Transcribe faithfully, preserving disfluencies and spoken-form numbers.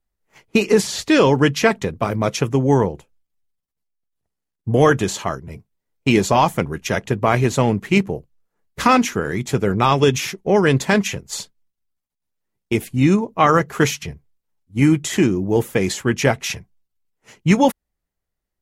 He is still rejected by much of the world. More disheartening, he is often rejected by his own people, contrary to their knowledge or intentions. If you are a Christian, you too will face rejection. You will